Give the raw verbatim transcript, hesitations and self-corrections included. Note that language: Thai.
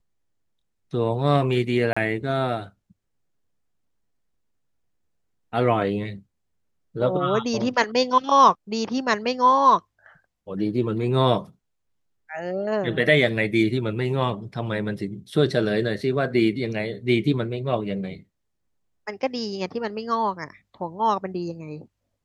ถั่วงอกมีดีอะไรก็อร่อยไงแล้โอ้วก็ดีที่มันไม่งอกดีที่มันไม่งอกโอ้ดีที่มันไม่งอกเเป็นไปออได้อย่างไรดีที่มันไม่งอกทำไมมันถึงช่วยเฉลยหน่อยสิว่าดียังไงดีที่มันไม่งอกยังไงมันก็ดีไงที่มันไม่งอกอ่ะถั่วงอกมันดียังไง